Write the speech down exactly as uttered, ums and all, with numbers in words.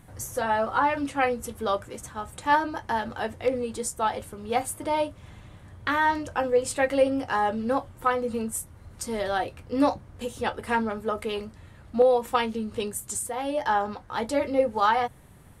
So I am trying to vlog this half term. Um, I've only just started from yesterday and I'm really struggling, um, not finding things to like, not picking up the camera and vlogging, more finding things to say. Um, I don't know why.